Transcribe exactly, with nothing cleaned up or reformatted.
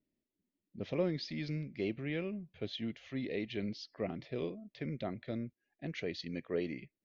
The following season, Gabriel pursued free agents Grant Hill, Tim Duncan, and Tracy McGrady.